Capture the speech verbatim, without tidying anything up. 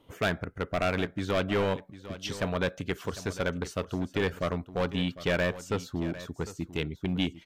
offline per preparare l'episodio ci siamo detti che forse sarebbe stato utile fare un po' di chiarezza su, su questi temi, quindi